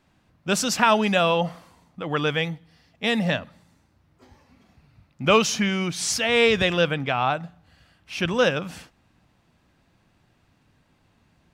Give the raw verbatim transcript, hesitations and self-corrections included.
This is how we know that we're living in him. Those who say they live in God should live